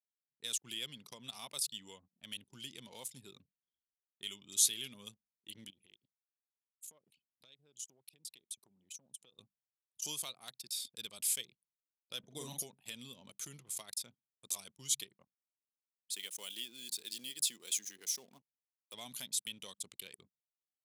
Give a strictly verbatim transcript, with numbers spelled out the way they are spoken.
af at skulle lære mine kommende arbejdsgivere at manipulere med offentligheden, eller ud at sælge noget, ingen ville have. Folk, der ikke havde det store kendskab til kommunikationsfaget, troede fejlagtigt, at det var et fag, der i bund og grund handlede om at pynte på fakta og dreje budskaber. Sikkert foranlediget af de negative associationer, der var omkring spindoktorbegrebet.